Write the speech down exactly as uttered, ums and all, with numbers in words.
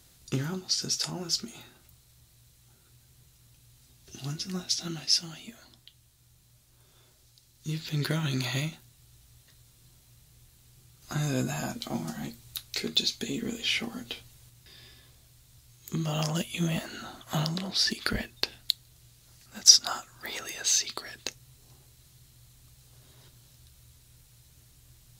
You're almost as tall as me. When's the last time I saw you? You've been growing, hey? Either that, or I could just be really short. But I'll let you in on a little secret. That's not really a secret.